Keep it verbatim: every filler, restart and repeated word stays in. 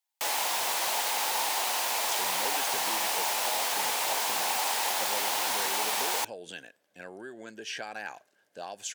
noticed a vehicle parked in the parking lot of a library with bullet holes in it, and a rear window shot out. The officer